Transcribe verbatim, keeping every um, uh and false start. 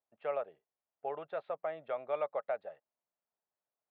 ଅଞ୍ଚଳରେ ପୋଡ଼ୁ ଚାଷ ପାଇଁ ଜଙ୍ଗଲ କଟାଯାଏ।